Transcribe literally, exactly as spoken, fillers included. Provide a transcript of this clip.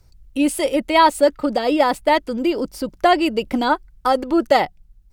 इस इतिहासक खुदाई आस्तै तुं'दी उत्सुकता गी दिक्खना अद्भुत ऐ!